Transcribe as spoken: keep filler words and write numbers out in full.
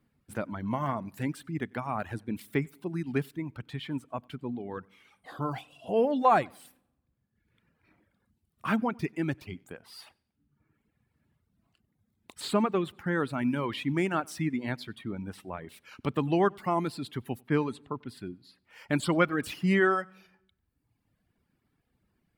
is that my mom, thanks be to God, has been faithfully lifting petitions up to the Lord her whole life. I want to imitate this. Some of those prayers I know she may not see the answer to in this life, but the Lord promises to fulfill His purposes. And so whether it's here